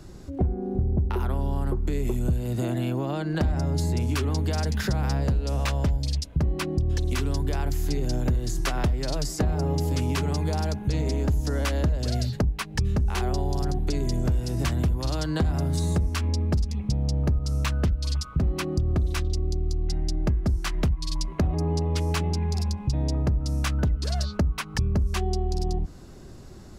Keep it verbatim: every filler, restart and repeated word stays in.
I don't wanna be with anyone else, and you don't gotta cry alone. You don't gotta feel this by yourself, and you don't gotta be afraid. I don't wanna be with anyone else.